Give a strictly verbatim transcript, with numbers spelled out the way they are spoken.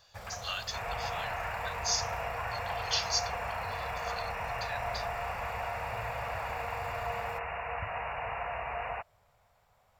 Lighting the fire emits an arches aroma filling the tent.